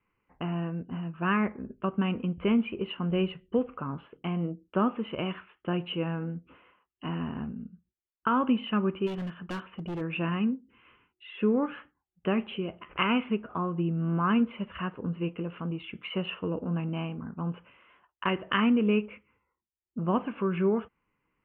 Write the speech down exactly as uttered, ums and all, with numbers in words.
uh, uh, waar, wat mijn intentie is van deze podcast. En dat is echt dat je uh, al die saboterende gedachten die er zijn, zorg dat je eigenlijk al die mindset gaat ontwikkelen van die succesvolle ondernemer. Want uiteindelijk, wat ervoor zorgt